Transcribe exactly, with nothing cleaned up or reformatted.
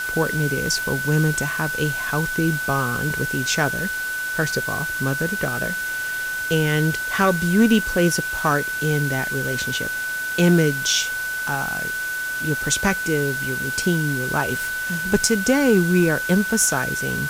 important it is for women to have a healthy bond with each other, first of all, mother to daughter, and how beauty plays a part in that relationship. Image, uh, your perspective, your routine, your life. Mm-hmm. But today we are emphasizing